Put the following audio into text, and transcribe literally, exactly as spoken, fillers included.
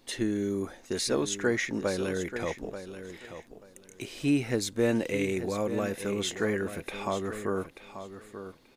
to this illustration by Larry Topol. He has been a wildlife illustrator, photographer,